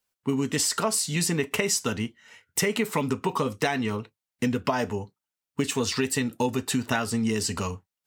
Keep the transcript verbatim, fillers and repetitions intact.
we will discuss using a case study taken from the book of Daniel in the Bible, which was written over two thousand years ago.